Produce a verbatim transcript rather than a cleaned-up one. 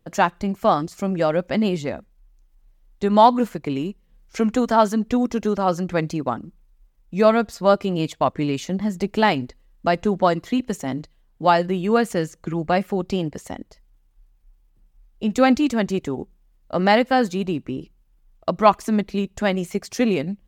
attracting firms from Europe and Asia. Demographically, from two thousand two to two thousand twenty-one, Europe's working age population has declined by two point three percent, while the U S's grew by fourteen percent. In twenty twenty-two, America's G D P, approximately twenty-six trillion dollars,